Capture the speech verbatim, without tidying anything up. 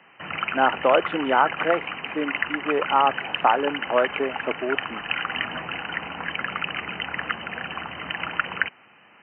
Nach deutschem Jagdrecht sind diese Art Fallen heute verboten.